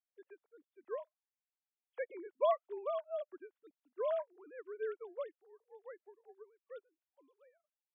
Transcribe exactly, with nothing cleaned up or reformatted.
participants to draw. Checking his box will allow all participants to draw whenever there's a whiteboard or whiteboard overlay present on the layout.